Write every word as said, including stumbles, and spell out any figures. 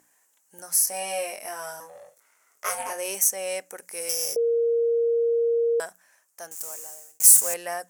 no sé, uh, agradece porque tanto a la de Venezuela